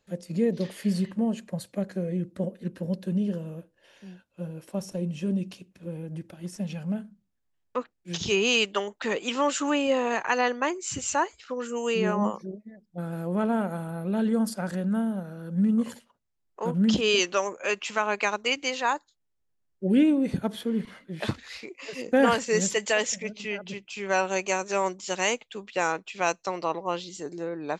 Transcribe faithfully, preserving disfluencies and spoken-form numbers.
fatigués. Donc physiquement, je pense pas qu'ils pour- ils pourront tenir euh, Mm. euh, face à une jeune équipe euh, du Paris Saint-Germain. Je- Ok, donc euh, ils vont jouer euh, à l'Allemagne, c'est ça? Ils vont jouer Ils vont en... jouer euh, voilà, à l'Alliance Arena à Munich. À Ok, Munich. donc euh, tu vas regarder déjà? Oui, oui, absolument. J- Non, J'espère, c'est- c'est-à-dire j'espère est-ce que que je vais tu, regarder. tu, tu vas le regarder en direct ou bien tu vas attendre l'enregistre- le- la,